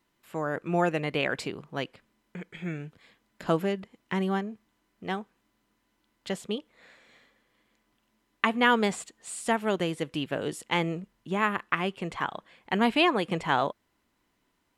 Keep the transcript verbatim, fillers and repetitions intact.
for more than a day or two. Like COVID, anyone? No? Just me? I've now missed several days of Devos, and yeah, I can tell, and my family can tell.